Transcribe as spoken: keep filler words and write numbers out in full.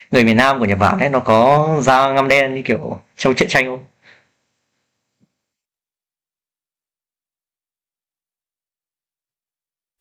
người miền Nam của Nhật Bản ấy nó có da ngăm đen như kiểu trong truyện tranh không?